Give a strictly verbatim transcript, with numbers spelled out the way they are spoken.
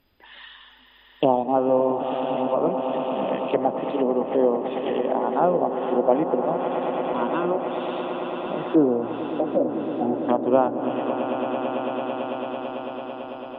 Ha ganado Wimbledon. ¿Qué más títulos europeos ha ganado? Europa League, perdón. Ha ganado. Es natural.